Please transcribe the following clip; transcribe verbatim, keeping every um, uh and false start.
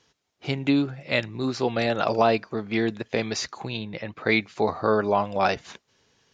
Hindu and Musalman alike revered the famous queen and prayed for her long life.